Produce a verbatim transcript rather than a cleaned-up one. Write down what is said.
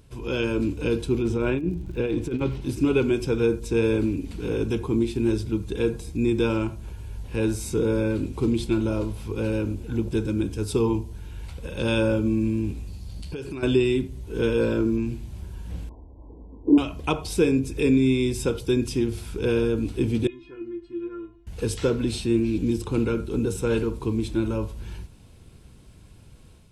Um, uh, to resign. Uh, it's, a not, it's not a matter that um, uh, the Commission has looked at, neither has uh, Commissioner Love um, looked at the matter. So, um, personally, um, absent any substantive um, evidential material establishing misconduct on the side of Commissioner Love,